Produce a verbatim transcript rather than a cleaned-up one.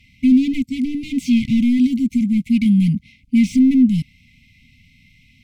बिनि नखरनि मानसि आरो लोगोफोरबो फैदोंमोन। नेरसोन मोनबो